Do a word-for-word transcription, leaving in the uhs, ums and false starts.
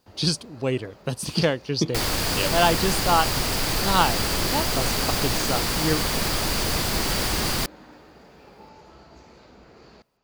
Just Waiter. That's the character's name. Yep. And I just thought, God, that must fucking suck. You're